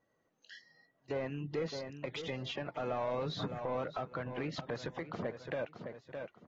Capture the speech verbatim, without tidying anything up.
Then this extension allows for a country-specific factor.